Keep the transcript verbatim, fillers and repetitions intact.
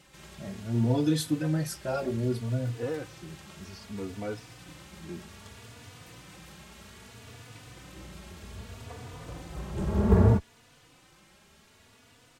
É, em Londres tudo é mais caro mesmo, né? É, sim. Mas mais...